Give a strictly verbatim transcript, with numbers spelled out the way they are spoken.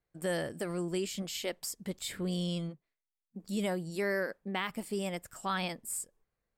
the the relationships between, you know, your McAfee and its clients